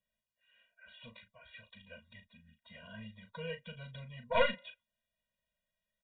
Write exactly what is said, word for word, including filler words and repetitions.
Elle s'occupe à faire de la guette de terrain et de collecte de données brutes.